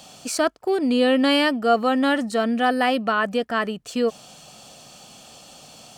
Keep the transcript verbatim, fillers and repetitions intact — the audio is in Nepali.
परिषदको निर्णय गभर्नर जनरललाई बाध्यकारी थियो।